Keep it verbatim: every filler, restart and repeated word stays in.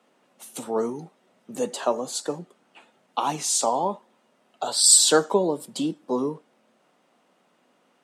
Through the telescope, I saw a circle of deep blue